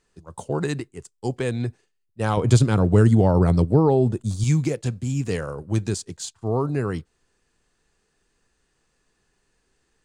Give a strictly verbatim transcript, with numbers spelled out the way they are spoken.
recorded, it's open. Now, it doesn't matter where you are around the world, you get to be there with this extraordinary